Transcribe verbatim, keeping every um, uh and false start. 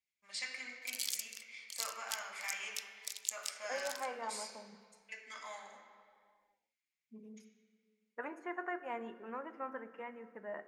المشاكل ممكن تزيد، سواء بقى في عيالها، سواء في اي في حاجة عامة. أسرتنا. اه. مم. طب انت شايفة، طيب يعني من وجهة نظرك يعني وكده